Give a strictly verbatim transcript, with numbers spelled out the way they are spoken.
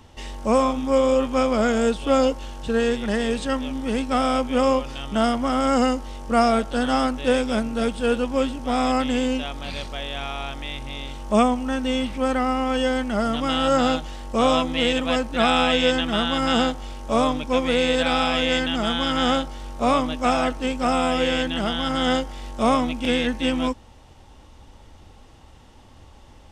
ओम भूर्भुवस्सुः श्री गणेशं विकाभ्यो नमः। प्रार्थनान्ते गन्धक्षतपुष्पाणि समर्पयामि। ओम नदीश्वराय नमः। ओम वीरभद्राय नमः। ओम कुबेराय नमः। ओम कार्तिकाय नमः। ओम कीर्तिमुख